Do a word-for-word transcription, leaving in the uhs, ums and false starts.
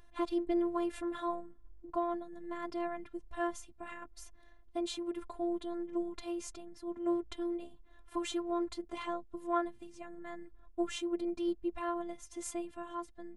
Had he been away from home, gone on the mad errand with Percy perhaps, then she would have called on Lord Hastings or Lord Tony, for she wanted the help of one of these young men, or she would indeed be powerless to save her husband.